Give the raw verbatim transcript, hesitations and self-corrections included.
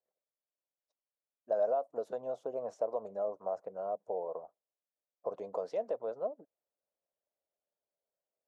La verdad, los sueños suelen estar dominados más que nada por, por tu inconsciente, pues, ¿no?